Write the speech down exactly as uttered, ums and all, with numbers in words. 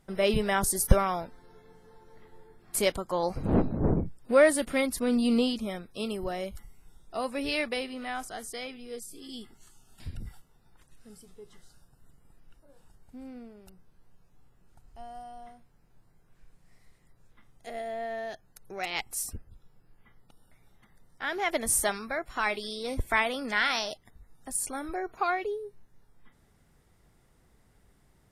on Baby Mouse's throne. Typical. Where's the prince when you need him, anyway? Over here, Baby Mouse. I saved you a seat. Let me see the pictures. Hmm. Uh. Uh. Rats. I'm having a slumber party Friday night. A slumber party?